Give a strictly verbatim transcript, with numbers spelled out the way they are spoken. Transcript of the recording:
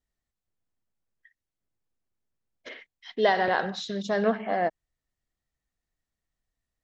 لا لا لا، مش مش هنروح.